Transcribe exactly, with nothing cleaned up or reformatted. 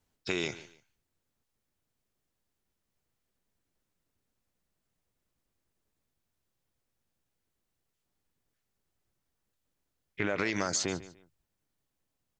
Sí, que la rima, sí.